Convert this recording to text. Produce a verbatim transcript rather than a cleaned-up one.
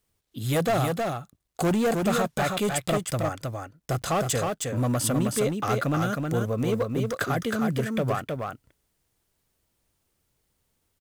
यदा यदा कोरियर्तः पैकेज् प्राप्तवान् तथा च मम समीपे आगमनात् पूर्वमेव उद्घाटितं दृष्टवान्।